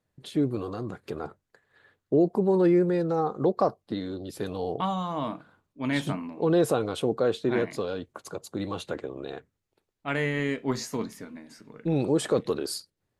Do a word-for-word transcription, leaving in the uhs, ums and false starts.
中部のなんだっけな。大久保の有名なロカっていう店の、ああ、お姉さんの。お姉さんが紹介してるやつはい。はいくつか作りましたけどね。あれ、美味しそうですよね、すごい。うん、美味しかったです。